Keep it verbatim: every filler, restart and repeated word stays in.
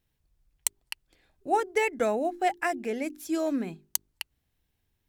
Wode ɖɔ woƒe agelétiwo me.